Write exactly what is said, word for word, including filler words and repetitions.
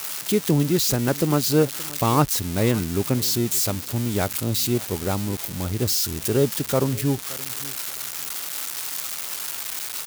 کہ تہنٛدِ صنعتہِ منٛز پانژھ نین لوٗکن سۭتۍ سمکھُن یا کٲنٛسہِ پروگرامُک مٲہِرس سۭتۍ رٲبطہٕ کرُن ہیُو۔